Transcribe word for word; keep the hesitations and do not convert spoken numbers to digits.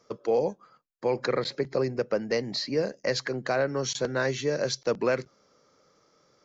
por, pel que respecta a la independència, és que encara no se n'haja establert